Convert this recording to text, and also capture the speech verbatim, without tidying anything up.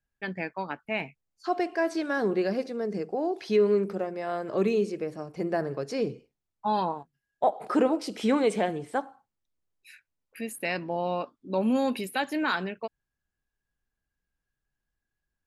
면 될 것 같아. 섭외까지만 우리가 해주면 되고, 비용은 그러면 어린이집에서 된다는 거지? 어, 어, 그럼 혹시 비용에 제한이 있어? 글쎄, 뭐, 너무 비싸지는 않을 것